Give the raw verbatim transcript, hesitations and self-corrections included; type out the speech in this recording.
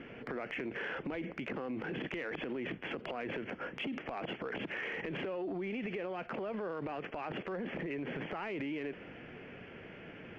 production might become scarce, at least supplies of cheap phosphorus. And so we need to get a lot cleverer about phosphorus in society, and it's